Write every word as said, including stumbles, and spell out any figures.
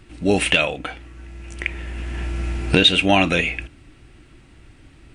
Wolf Dog. This is one of the